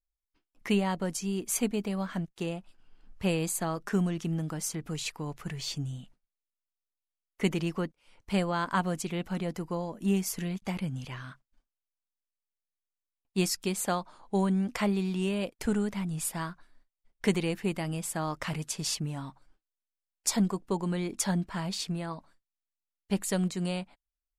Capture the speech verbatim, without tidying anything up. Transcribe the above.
그의 아버지 세베대와 함께 배에서 그물 깁는 것을 보시고 부르시니 그들이 곧 배와 아버지를 버려두고 예수를 따르니라. 예수께서 온 갈릴리에 두루 다니사 그들의 회당에서 가르치시며 천국 복음을 전파하시며 백성 중에